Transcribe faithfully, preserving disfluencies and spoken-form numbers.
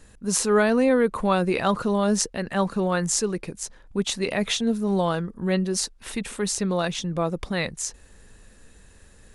The cerealia require the alkalis and alkaline silicates, which the action of the lime renders fit for assimilation by the plants.